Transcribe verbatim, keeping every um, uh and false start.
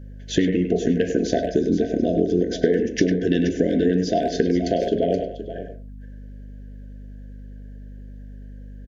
see people from different sectors and different levels of experience jumping in and throwing their insights in, and we talked about